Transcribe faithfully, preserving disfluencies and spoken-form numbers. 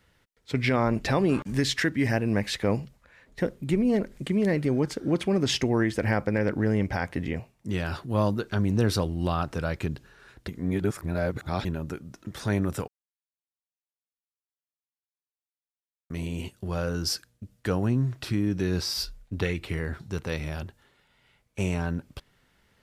So, John, tell me this trip you had in Mexico. Tell, give me an give me an idea. What's what's one of the stories that happened there that really impacted you? Yeah, well, th- I mean, there's a lot that I could, you know, the, the playing with the me was going to this daycare that they had, and